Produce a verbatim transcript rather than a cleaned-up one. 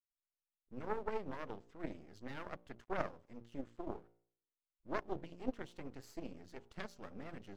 Norway Model three is now up to twelve in Q four. What will be interesting to see is if Tesla manages